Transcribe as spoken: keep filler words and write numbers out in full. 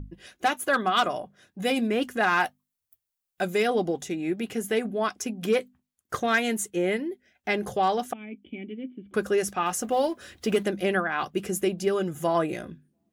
That's their model. They make that available to you because they want to get clients in and qualified candidates as quickly as possible to get them in or out because they deal in volume.